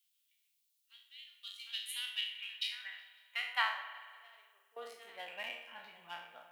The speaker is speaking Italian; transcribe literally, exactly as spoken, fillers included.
Almeno così pensava il principe, tentando di divinare i propositi del re al riguardo.